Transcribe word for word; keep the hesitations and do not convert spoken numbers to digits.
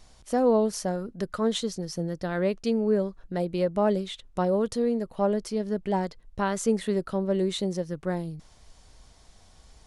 So also the consciousness and the directing will may be abolished by altering the quality of the blood passing through the convolutions of the brain.